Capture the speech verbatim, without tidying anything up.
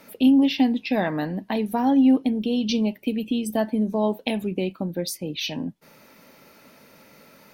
English and German, I value engaging activities that involve everyday conversation.